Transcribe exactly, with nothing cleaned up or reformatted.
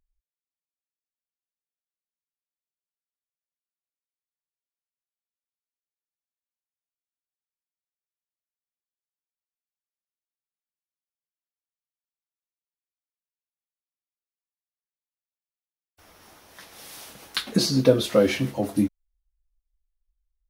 This is a demonstration of the